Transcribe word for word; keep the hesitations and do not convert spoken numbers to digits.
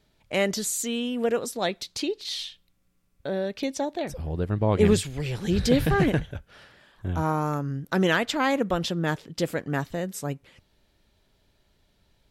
and to see what it was like to teach uh, kids out there. It's a whole different ballgame. It was really different. yeah. um, I mean, I tried a bunch of meth- different methods, like